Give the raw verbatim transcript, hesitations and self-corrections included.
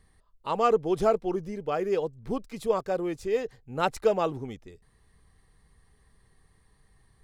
আমার বোঝার পরিধির বাইরে অদ্ভুত কিছু আঁকা রয়েছে নাজকা মালভূমিতে!